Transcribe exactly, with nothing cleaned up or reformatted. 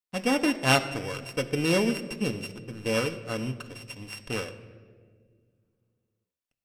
I gathered afterwards that the meal was tinged with a very unchristian spirit.